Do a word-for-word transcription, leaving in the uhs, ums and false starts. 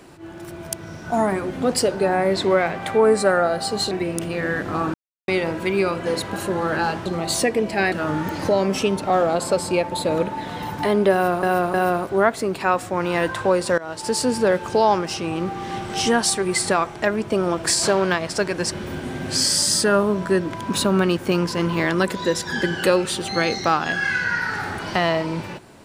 Alright, what's up guys? We're at Toys R Us. This is being here. Um, I made a video of this before. At this is my second time. Um, Claw Machines R Us. That's the episode. And uh, uh, we're actually in California at a Toys R Us. This is their claw machine, just restocked. Everything looks so nice. Look at this, so good. So many things in here. And look at this. The ghost is right by. And